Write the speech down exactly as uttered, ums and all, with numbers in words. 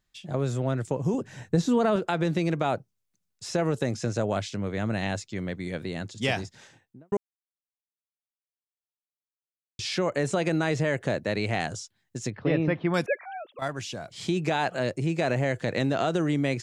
That was wonderful. Who? This is what I was, I've been thinking about several things since I watched the movie. I'm going to ask you. Maybe you have the answers yeah. to these. Number one, short. It's like a nice haircut that he has. It's a clean. Yeah, it's like he went to a barbershop. He got a he got a haircut. And the other remakes,